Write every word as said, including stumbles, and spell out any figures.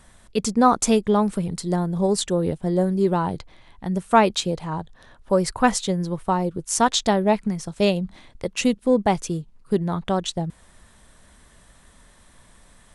It did not take long for him to learn the whole story of her lonely ride and the fright she had had, for his questions were fired with such directness of aim that truthful Betty could not dodge them.